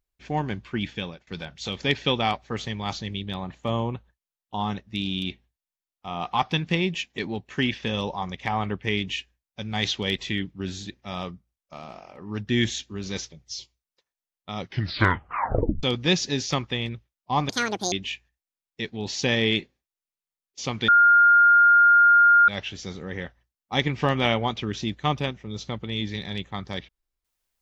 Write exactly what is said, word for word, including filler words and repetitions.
form and pre-fill it for them. So if they filled out first name, last name, email, and phone on the uh, opt-in page, it will pre-fill on the calendar page. A nice way to res uh, uh, reduce resistance. Uh, consent. So this is something on the calendar page. It will say something. It actually says it right here. I confirm that I want to receive content from this company using any contact